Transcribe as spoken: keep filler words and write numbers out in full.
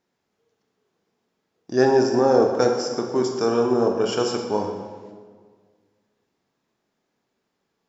Я не знаю, как с какой стороны обращаться к вам.